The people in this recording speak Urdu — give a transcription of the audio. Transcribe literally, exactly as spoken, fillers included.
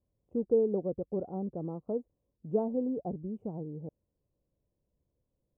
چونکہ لغت قرآن کا ماخذ جاہلی عربی شاعری ہے۔